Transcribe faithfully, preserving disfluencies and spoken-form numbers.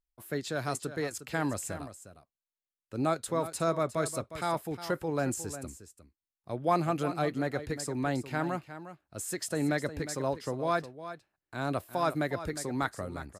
feature has to be its camera setup. The Note twelve Turbo boasts a powerful triple lens system, a one hundred eight megapixel main camera, a sixteen megapixel ultra-wide, and a five megapixel macro lens.